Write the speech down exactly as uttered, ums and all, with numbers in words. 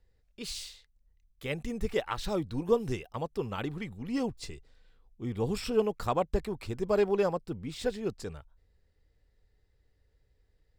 ইস, canteen থেকে আসা ওই দুর্গন্ধে আমার তো নাড়িভুড়ি গুলিয়ে উঠছে। ওই রহস্যজনক খাবারটা কেউ খেতে পারে বলে আমার তো বিশ্বাসই হচ্ছে না!